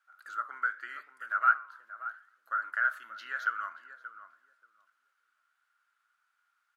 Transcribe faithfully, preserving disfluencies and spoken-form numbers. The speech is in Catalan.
es va convertir en abat quan encara fingia ser un home.